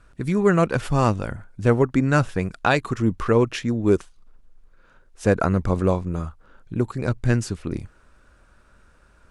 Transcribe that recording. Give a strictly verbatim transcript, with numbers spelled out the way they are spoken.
If you were not a father, there would be nothing I could reproach you with, said Anna Pavlovna, looking up pensively.